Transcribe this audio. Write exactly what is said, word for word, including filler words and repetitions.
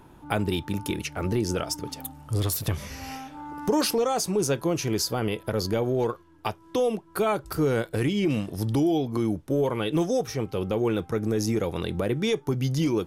Андрей Пелькевич. Андрей, здравствуйте. Здравствуйте. В прошлый раз мы закончили с вами разговор о том, как Рим в долгой, упорной, ну, в общем-то, в довольно прогнозированной борьбе победил